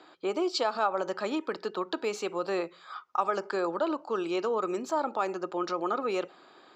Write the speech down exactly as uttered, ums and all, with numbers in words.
எதேச்சையாக அவளது கையை பிடித்து தொட்டு பேசிய போது அவளுக்கு உடலுக்குள் ஏதோ ஒரு மின்சாரம் பாய்ந்தது போன்ற உணர்வு ஏற்